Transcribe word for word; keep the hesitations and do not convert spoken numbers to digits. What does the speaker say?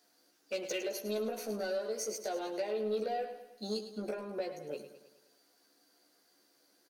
Entre los miembros fundadores estaban Gary Miller y Ron Bentley.